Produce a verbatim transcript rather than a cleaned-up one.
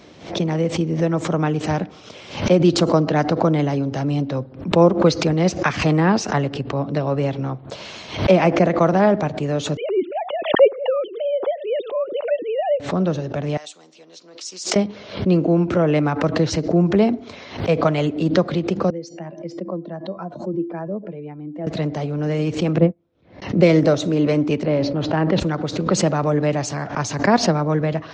quien ha decidido no formalizar eh, dicho contrato con el ayuntamiento por cuestiones ajenas al equipo de gobierno. Eh, hay que recordar al Partido Socialista fondos o de pérdida de subvenciones no existe ningún problema porque se cumple eh, con el hito crítico de estar este contrato adjudicado previamente al treinta y uno de diciembre del dos mil veintitrés. No obstante, es una cuestión que se va a volver a, sa- a sacar, se va a volver a